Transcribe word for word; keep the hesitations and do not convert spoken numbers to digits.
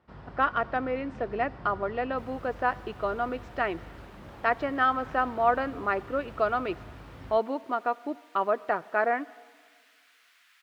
म्हाका आतां मेरेन सगळ्यांत आवडलेलो बूक आसा इकॉनॉमिक्स टायम्स. ताचें नांव आसा मॉडर्न मायक्रो इकॉनॉमिक्स. हो बूक म्हाका खूब आवडटा कारण